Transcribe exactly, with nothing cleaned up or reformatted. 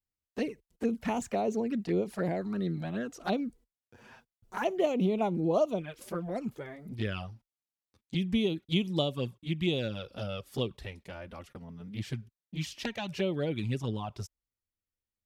they the past guys only could do it for however many minutes. I'm I'm down here and I'm loving it for one thing. Yeah. You'd be a you'd love a you'd be a, a float tank guy, Doctor London. You should you should check out Joe Rogan. He has a lot to say.